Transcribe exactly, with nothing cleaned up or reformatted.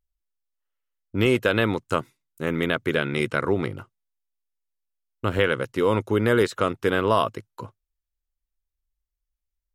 Niitä ne, mutta en minä pidä niitä rumina. No helvetti on kuin neliskanttinen laatikko.